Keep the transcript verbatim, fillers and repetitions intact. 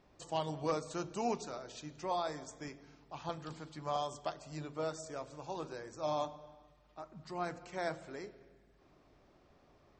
final words to her daughter as she drives the one hundred fifty miles back to university after the holidays are, uh, drive carefully,